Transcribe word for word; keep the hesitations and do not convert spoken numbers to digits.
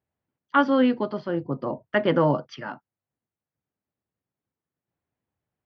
あ、そういうことそういうこと。だけど違う。